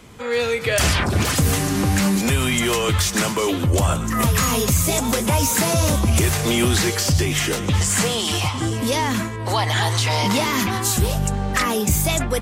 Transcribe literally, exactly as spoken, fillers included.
Really good. New York's number one. I said what I said. Hit music station. Z. Yeah. one hundred. Yeah. I said what